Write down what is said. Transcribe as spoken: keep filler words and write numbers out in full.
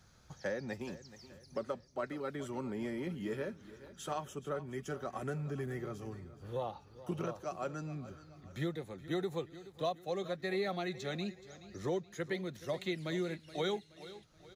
है नहीं, मतलब पार्टी वार्टी जोन नहीं है ये ये है साफ सुथरा नेचर का आनंद लेने का जोन। वाह, कुदरत का आनंद। Beautiful beautiful. तो आप फॉलो करते रहिए हमारी journey road tripping with Rocky and Mayur and OYO.